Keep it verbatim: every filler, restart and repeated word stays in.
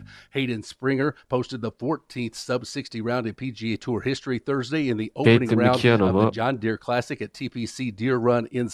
Hayden Springer posted the fourteenth sub sixty round in P G A Tour history Thursday in the opening round of the John Deere Classic at T P C Deer Run in